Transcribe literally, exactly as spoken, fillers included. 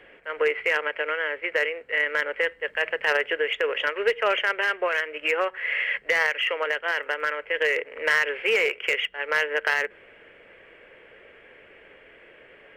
من بایستی هموطنان عزیز در این مناطق دقت و توجه داشته باشن. روز چهارشنبه هم بارندگی ها در شمال غرب و مناطق مرزی کشور، مرز غرب